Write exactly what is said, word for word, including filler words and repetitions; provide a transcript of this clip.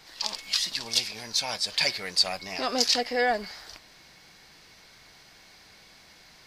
Oh, you said you were leaving her inside, so take her inside now. You want me to take her in?